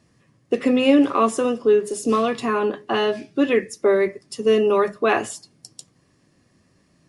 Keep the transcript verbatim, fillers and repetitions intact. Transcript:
The commune also includes the smaller town of Budersburg to the northwest.